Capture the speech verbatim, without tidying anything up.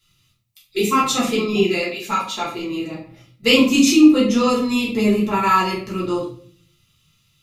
Mi faccia finire, mi faccia finire. venticinque giorni per riparare il prodotto.